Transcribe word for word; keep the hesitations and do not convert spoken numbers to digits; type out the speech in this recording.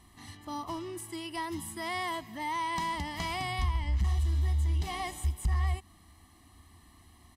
vor uns die ganze Welt. Also bitte jetzt die Zeit.